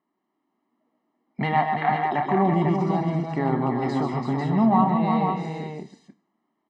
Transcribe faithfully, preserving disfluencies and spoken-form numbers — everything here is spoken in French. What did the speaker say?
Mais la, la, la Colombie-Britannique, euh, bon, bien sûr, je connais le nom, hein, mais